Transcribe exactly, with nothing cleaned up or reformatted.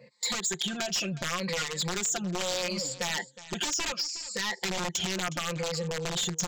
tips, like you mentioned boundaries, what are some ways that we can sort of set and maintain our boundaries in relation to